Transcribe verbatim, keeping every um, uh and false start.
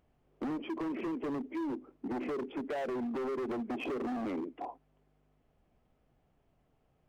non ci consentono più di esercitare il dovere del discernimento.